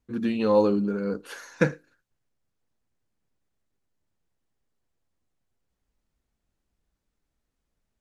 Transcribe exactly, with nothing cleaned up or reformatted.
Bir dünya olabilir, evet.